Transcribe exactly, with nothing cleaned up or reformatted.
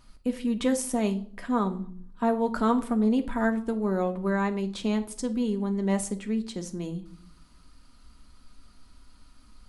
If you just say, "Come," I will come from any part of the world where I may chance to be when the message reaches me.